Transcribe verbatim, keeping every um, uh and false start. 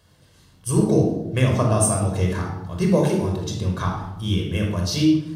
如果没有换到三 OK 卡，哦，你无去换到这张卡，也没有关系。